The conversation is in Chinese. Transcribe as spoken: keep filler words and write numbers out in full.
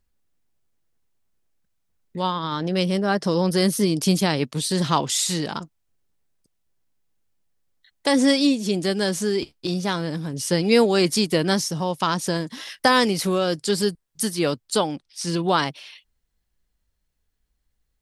哇，你每天都在头痛这件事情，听起来也不是好事啊。但是疫情真的是影响人很深，因为我也记得那时候发生。当然，你除了就是自己有中之外，